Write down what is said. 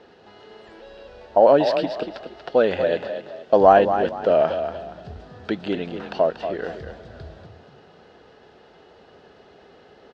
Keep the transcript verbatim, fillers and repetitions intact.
I'll always keep the playhead aligned with the beginning part here.